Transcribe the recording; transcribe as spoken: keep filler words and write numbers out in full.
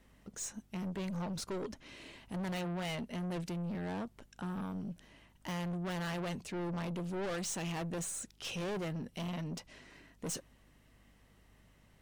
and being homeschooled. And then I went and lived in Europe. Um, and when I went through my divorce, I had this kid and, and this